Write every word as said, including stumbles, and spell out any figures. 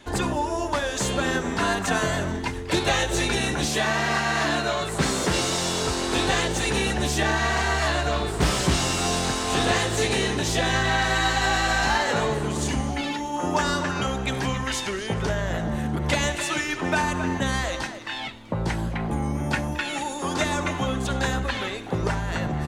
To always spend my time to dancing in the shadows, to dancing in the shadows, to dancing in the shadows. Ooh, I'm looking for a straight line, but can't sleep at night. Ooh, there are words I never make right.